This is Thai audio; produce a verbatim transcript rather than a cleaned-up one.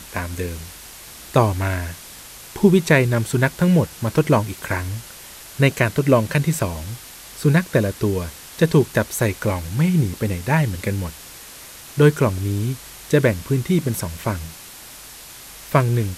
ตามเดิมต่อมาผู้วิจัยนำสุนัขทั้งหมดมาทดลองอีกครั้งในการทดลองขั้นที่สองสุนัขแต่ละตัวจะถูกจับใส่กล่องไม่ให้หนีไปไหนได้เหมือนกันหมดโดยกล่องนี้จะแบ่งพื้นที่เป็นสองฝั่งฝั่งหนึ่ง